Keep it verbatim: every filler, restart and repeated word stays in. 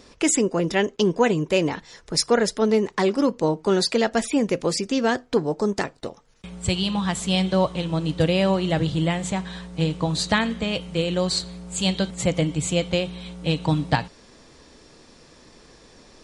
que se encuentran en cuarentena, pues corresponden al grupo con los que la paciente positiva tuvo contacto. Seguimos haciendo el monitoreo y la vigilancia eh, constante de los ciento setenta y siete eh, contactos.